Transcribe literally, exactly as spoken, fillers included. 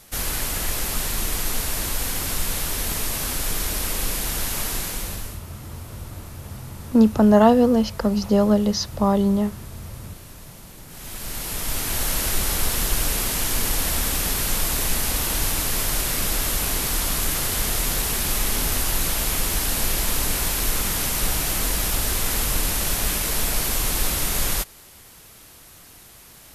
Не понравилось, как сделали спальня.